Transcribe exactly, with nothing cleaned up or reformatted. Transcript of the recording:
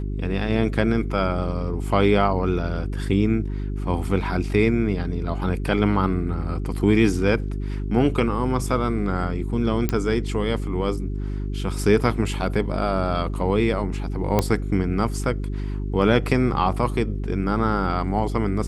يعني ايا كان انت رفيع ولا تخين، فهو في الحالتين يعني لو هنتكلم عن تطوير الذات، ممكن اه مثلا يكون لو انت زايد شوية في الوزن شخصيتك مش هتبقى قوية او مش هتبقى واثق من نفسك. ولكن اعتقد ان انا معظم الناس